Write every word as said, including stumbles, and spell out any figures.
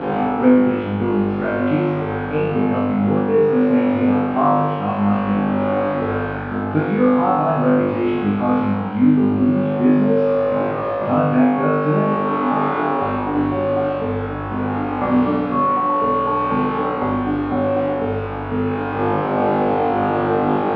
Recreational strategies aimed at helping your business maintain a polished online reputation. Could your online reputation be causing you to lose business? Contact us today.